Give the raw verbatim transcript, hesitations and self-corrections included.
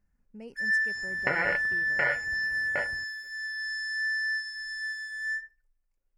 Mate and skipper died of fever.